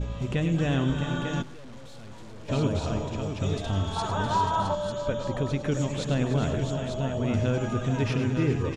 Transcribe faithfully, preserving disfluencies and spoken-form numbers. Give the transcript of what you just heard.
He came down, chose chose time, but because he could not stay away, when he heard of the condition of Deirdre.